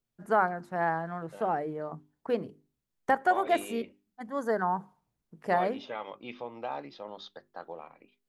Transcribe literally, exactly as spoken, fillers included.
zona, cioè non lo so Eh, io. Quindi, tartarughe sì, Poi, meduse no, poi ok? diciamo, i fondali sono spettacolari.